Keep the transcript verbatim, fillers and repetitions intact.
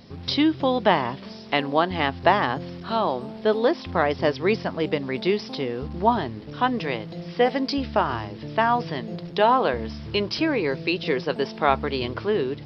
two full baths, and one half bath home, the list price has recently been reduced to one hundred seventy-five thousand dollars. Interior features of this property include